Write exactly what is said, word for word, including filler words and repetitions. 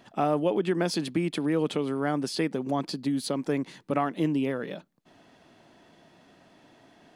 Uh, what would your message be to realtors around the state that want to do something but aren't in the area?